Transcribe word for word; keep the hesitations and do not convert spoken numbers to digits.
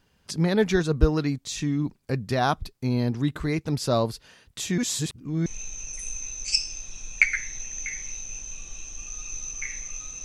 managers' ability to adapt and recreate themselves to